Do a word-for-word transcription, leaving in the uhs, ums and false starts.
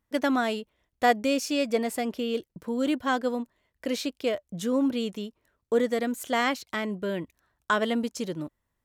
ഗതമായി, തദ്ദേശീയ ജനസംഖ്യയിൽ ഭൂരിഭാഗവും കൃഷിക്ക് ജൂം രീതി, ഒരുതരം സ്ലാഷ് ആൻഡ് ബേൺ, അവലംബിച്ചിരുന്നു.